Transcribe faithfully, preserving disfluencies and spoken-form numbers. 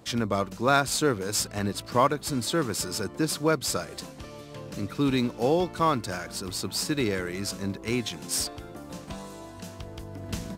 about Glass Service and its products and services at this website, including all contacts of subsidiaries and agents.